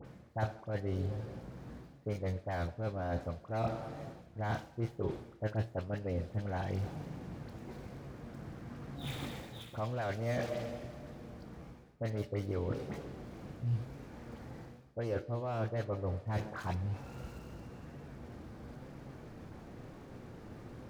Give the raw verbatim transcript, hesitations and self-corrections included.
ทรัพย์ก็ดีสิ่งต่างๆเพื่อมาสงเคราะห์พระภิกษุและก็สามเณรทั้งหลายของเหล่านี้มันมีประโยชน์ประโยชน์เพราะว่าได้บำรุงธาตุขันธ์